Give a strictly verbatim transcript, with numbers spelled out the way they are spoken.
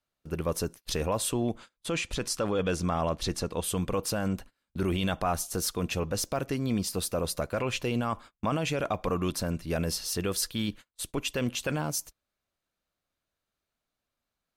dvacet tři hlasů, což představuje bezmála třicet osm procent. Druhý na pásce skončil bezpartijní místostarosta Karlštejna, manažer a producent Janis Sidovský s počtem čtrnáct